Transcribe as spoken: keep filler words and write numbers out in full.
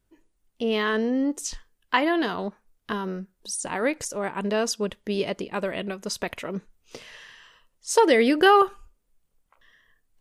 And I don't know, um, Cyrix or Anders would be at the other end of the spectrum. So there you go.